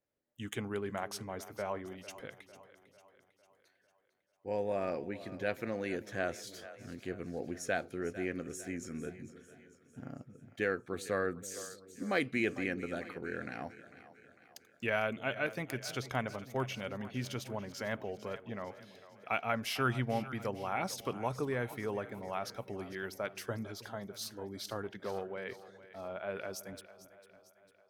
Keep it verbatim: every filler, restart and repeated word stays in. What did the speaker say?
you can really maximize the value of each pick. Well, uh, we can definitely attest, uh, given what we sat through at the end of the season, that uh, Derek Brassard's might be at the end of that career now. Yeah, and I, I think it's just kind of unfortunate. I mean, he's just one example, but, you know, I, I'm sure he won't be the last, but luckily I feel like in the last couple of years, that trend has kind of slowly started to go away uh, as, as things